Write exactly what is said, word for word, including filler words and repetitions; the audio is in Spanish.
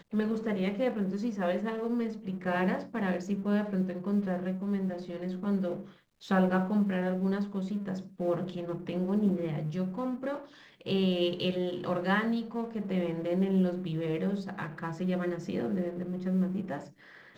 Me gustaría que de pronto si sabes algo me explicaras para ver si puedo de pronto encontrar recomendaciones cuando salga a comprar algunas cositas, porque no tengo ni idea. Yo compro eh, el orgánico que te venden en los viveros, acá se llaman así, donde venden muchas matitas.